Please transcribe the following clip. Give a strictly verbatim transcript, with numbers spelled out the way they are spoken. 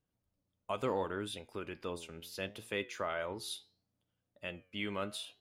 Other orders included those from Santa Fe Trails and Beaumont,